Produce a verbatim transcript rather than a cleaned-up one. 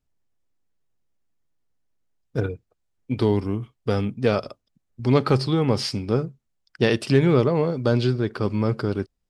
Evet. Doğru. Ben ya buna katılıyorum aslında. Ya etkileniyorlar ama bence de kadınlar kadar